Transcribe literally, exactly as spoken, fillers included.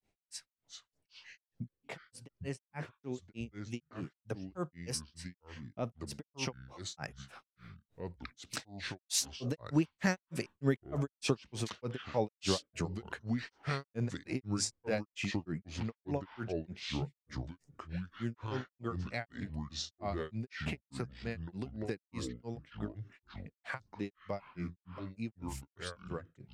Because that is actually the the purpose of the spiritual life. So that we have in recovery circles of what they call it dry drunk. And that is that you're no longer drunk. You're no longer active. Uh, in the case of man, look that he's no longer inhabited by evil force directed.